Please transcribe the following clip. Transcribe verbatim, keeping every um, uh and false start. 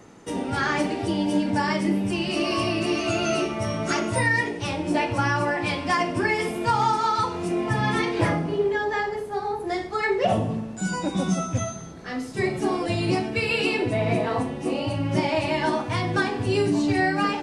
My bikini by the sea, I turn and I glower and I bristle, but I'm happy to know that whistle's meant for me. I'm strictly a female, female, and my future I